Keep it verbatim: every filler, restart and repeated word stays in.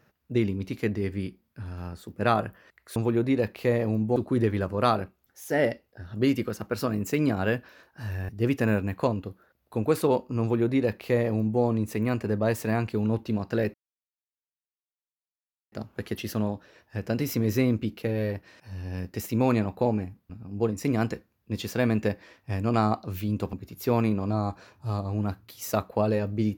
dei limiti che devi uh, superare. Non voglio dire che è un buon su cui devi lavorare. Se abiliti questa persona a insegnare, eh, devi tenerne conto. Con questo non voglio dire che un buon insegnante debba essere anche un ottimo atleta, perché ci sono eh, tantissimi esempi che eh, testimoniano come un buon insegnante necessariamente eh, non ha vinto competizioni, non ha uh, una chissà quale abilità